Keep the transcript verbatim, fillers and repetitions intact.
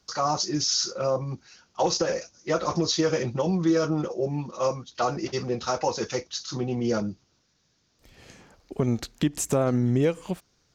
Gas ist, ähm, aus der Erdatmosphäre entnommen werden, um ähm, dann eben den Treibhauseffekt zu minimieren. Und gibt es da mehrere